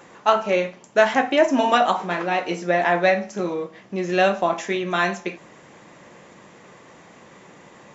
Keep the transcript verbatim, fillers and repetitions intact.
Okay, the happiest moment of my life is when I went to New Zealand for three months. Be